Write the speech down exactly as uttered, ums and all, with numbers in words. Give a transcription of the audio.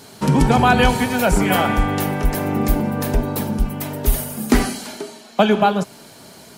O camaleão que diz assim, ó. Olha o balanço.